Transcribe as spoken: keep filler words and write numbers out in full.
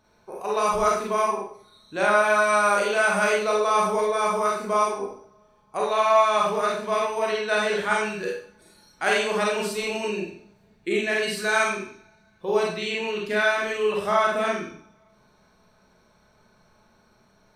الله أكبر، لا إله إلا الله والله أكبر، الله أكبر ولله الحمد. أيها المسلمون، إن الإسلام هو الدين الكامل الخاتم